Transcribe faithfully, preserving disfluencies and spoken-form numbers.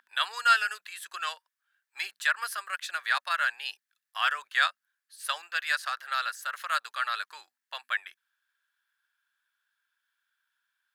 నమూనాలను తీసుకునో మీ చర్మ సంరక్షణ వ్యాపారాన్ని ఆరోగ్య, సౌందర్య సాధనాల సరఫరా దుకాణాలకు పంపండి.